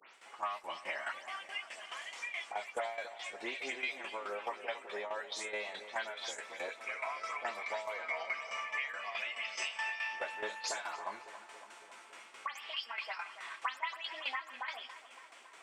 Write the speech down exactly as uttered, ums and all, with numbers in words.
problem here. I've got the D P V converter hooked up to the R C A antenna circuit. Turn the volume on. Got good sound. I'm not making enough money.